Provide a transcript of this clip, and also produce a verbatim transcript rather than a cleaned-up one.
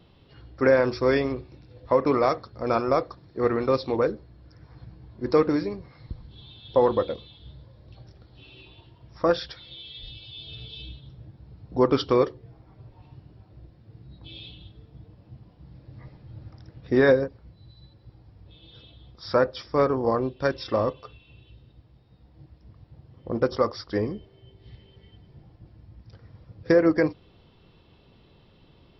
Today I am showing how to lock and unlock your Windows mobile without using power button. First, go to store. Here search for one touch lock, one touch lock screen. Here you can